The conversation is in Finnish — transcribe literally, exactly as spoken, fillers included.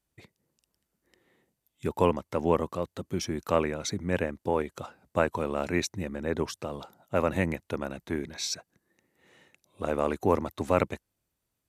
Jo kolmatta vuorokautta pysyi Kaljaasi meren poika paikoillaan Ristniemen edustalla aivan hengettömänä tyynessä. Laiva oli kuormattu varpe